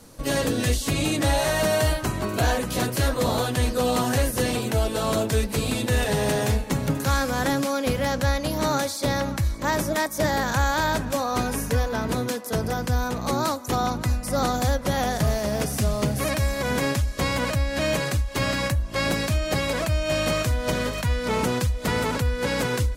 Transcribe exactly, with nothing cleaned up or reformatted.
دلنشینه برکت ما نگاه زین العابدینه قمر منیر بنی هاشم حضرت عباس دلمو به تو دادم آقا صاحب احساس